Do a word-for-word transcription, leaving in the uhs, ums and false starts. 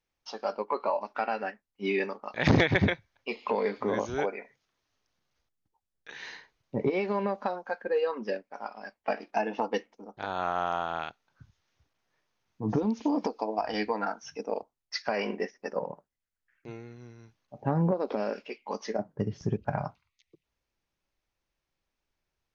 場所がどこかわからないっていうのが結構よくわかむずっ。るよ。英語の感覚で読んじゃうから、やっぱりアルファベットだと。あ文法とかは英語なんですけど、近いんですけど、ー、うーん。単語とか結構違ったりするから、